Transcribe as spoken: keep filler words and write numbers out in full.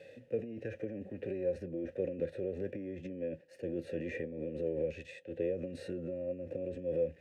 Pewnie też poziom kultury jazdy, bo już po rondach coraz lepiej jeździmy. Z tego, co dzisiaj mogłem zauważyć tutaj jadąc na, na tę rozmowę,